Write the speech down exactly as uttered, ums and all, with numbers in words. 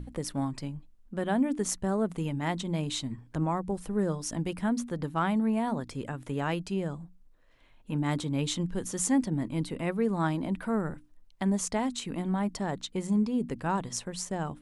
is wanting, but under the spell of the imagination, the marble thrills and becomes the divine reality of the ideal. Imagination puts a sentiment into every line and curve, and the statue in my touch is indeed the goddess herself.